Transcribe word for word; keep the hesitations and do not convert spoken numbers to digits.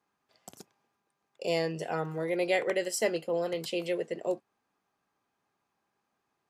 And um, we're going to get rid of the semicolon and change it with an open.